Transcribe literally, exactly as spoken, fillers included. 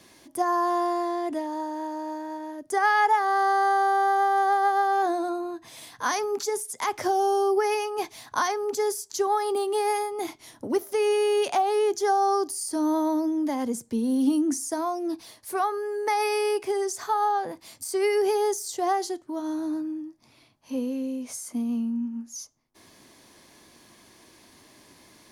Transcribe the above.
Da da da da. I'm just echoing, I'm just joining in with the age-old song that is being sung from Maker's heart to his treasured one. He sings.